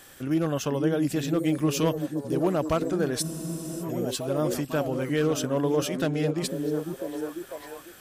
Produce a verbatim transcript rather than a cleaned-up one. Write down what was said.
El vino no solo de Galicia, sino que incluso de buena parte del estado, donde se darán cita bodegueros, enólogos y también